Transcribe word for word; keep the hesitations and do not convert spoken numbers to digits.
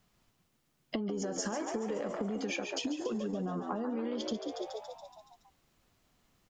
In dieser Zeit wurde er politisch aktiv und übernahm allmählich die